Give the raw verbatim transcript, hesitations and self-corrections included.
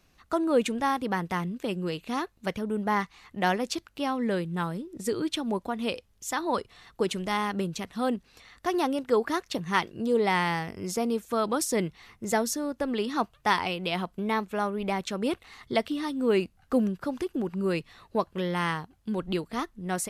Con người chúng ta thì bàn tán về người khác và theo Dunbar, đó là chất keo lời nói giữ cho mối quan hệ xã hội của chúng ta bền chặt hơn. Các nhà nghiên cứu khác chẳng hạn như là Jennifer Burson, giáo sư tâm lý học tại Đại học Nam Florida cho biết là khi hai người cùng không thích một người hoặc là một điều khác, nó sẽ